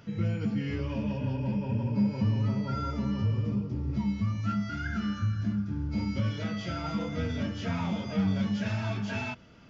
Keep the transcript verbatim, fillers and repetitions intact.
perdió. Bella ciao, bella ciao, bella ciao, ciao.